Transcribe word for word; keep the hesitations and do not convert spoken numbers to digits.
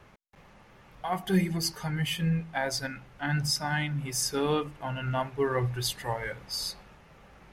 After he was commissioned as an ensign he served on a number of destroyers.